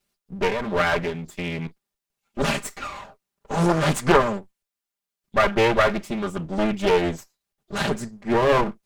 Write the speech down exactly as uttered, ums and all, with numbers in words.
bandwagon team. Let's go. Oh, let's go. My bandwagon team was the Blue Jays. Let's go.